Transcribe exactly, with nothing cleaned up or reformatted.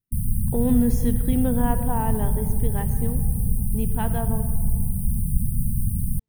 On ne supprimera pas la respiration, ni pas d'avant.